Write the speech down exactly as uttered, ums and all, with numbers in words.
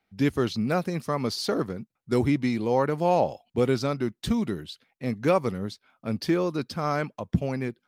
differs nothing from a servant, though he be Lord of all, but is under tutors and governors until the time appointed